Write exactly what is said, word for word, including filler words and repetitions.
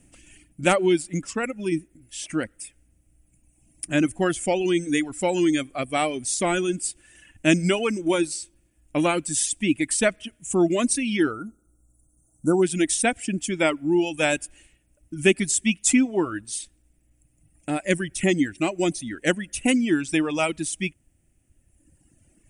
that was incredibly strict. And of course, following they were following a, a vow of silence, and no one was allowed to speak, except for once a year. There was an exception to that rule that they could speak two words uh, every ten years, not once a year. Every ten years, they were allowed to speak.